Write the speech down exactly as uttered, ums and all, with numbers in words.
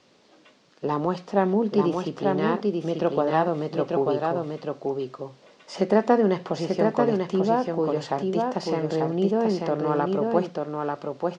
La muestra multidisciplinar, la muestra metro cuadrado, metro, metro cuadrado, metro cúbico. Se trata de una exposición colectiva cuyos artistas se han reunido en torno a la propuesta.